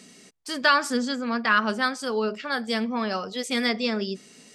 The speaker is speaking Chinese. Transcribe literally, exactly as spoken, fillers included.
就当时是怎么打？好像是我有看到监控有，就先在店里